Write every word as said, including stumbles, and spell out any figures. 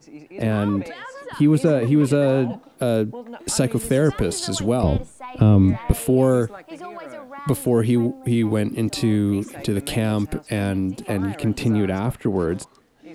and he was a he was a, a psychotherapist as well. Um, before before he he went into to the camp and and he continued afterwards.